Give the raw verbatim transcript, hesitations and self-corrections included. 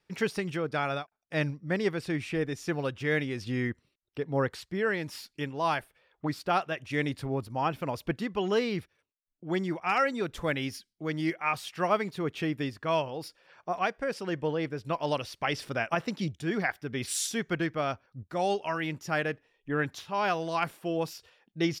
Interesting, Jordana. And many of us who share this similar journey as you get more experience in life, we start that journey towards mindfulness. But do you believe when you are in your twenties, when you are striving to achieve these goals, I personally believe there's not a lot of space for that. I think you do have to be super duper goal orientated. Your entire life force needs